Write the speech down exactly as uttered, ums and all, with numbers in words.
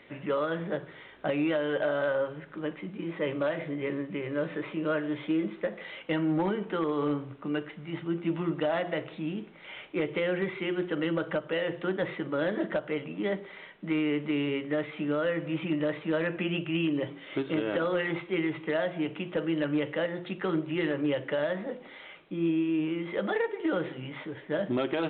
religiosa. Aí, a, a, como é que se diz, a imagem de, de Nossa Senhora do Círio é muito, como é que se diz, muito divulgada aqui. E até eu recebo também uma capela toda semana, capelinha de, de, da Senhora, dizem da Senhora Peregrina. Pois então é. eles, eles trazem aqui também na minha casa, fica um dia na minha casa. E é maravilhoso isso, sabe? Mas